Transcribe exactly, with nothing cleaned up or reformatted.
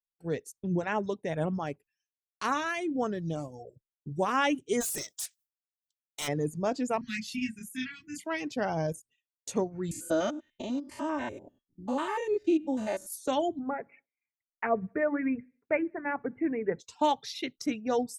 grits. And when I looked at it, I'm like, I want to know, why isn't, and as much as I'm like, she is the center of this franchise, Teresa and Kyle, why do people have so much ability, space, and opportunity to talk shit to your